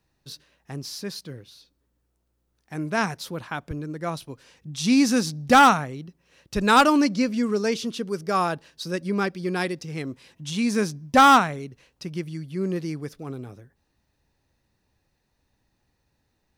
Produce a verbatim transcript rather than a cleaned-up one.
and sisters. And that's what happened in the gospel. Jesus died to not only give you relationship with God so that you might be united to him. Jesus died to give you unity with one another.